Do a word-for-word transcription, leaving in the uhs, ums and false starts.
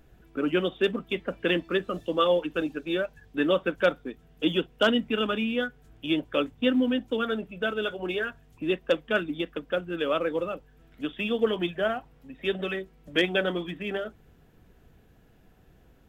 pero yo no sé por qué estas tres empresas han tomado esa iniciativa de no acercarse. Ellos están en Tierra Amarilla y en cualquier momento van a necesitar de la comunidad y de este alcalde, y este alcalde le va a recordar. Yo sigo con la humildad diciéndole, vengan a mi oficina,